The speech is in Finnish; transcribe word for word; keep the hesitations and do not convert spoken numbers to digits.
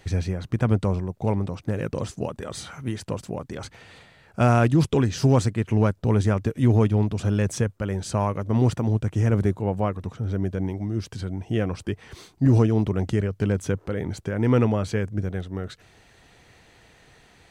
Itse asiassa, mitä me olisi ollut kolmetoista-neljätoista-vuotias, viisitoista-vuotias. Ää, just oli suosikit luettu, oli sieltä Juho Juntusen Led Zeppelin saaga. Mä muistan muutenkin helvetin kovan vaikutuksen se, miten niin kuin mystisen hienosti Juho Juntunen kirjoitti Led Zeppelinistä. Ja nimenomaan se, että miten esimerkiksi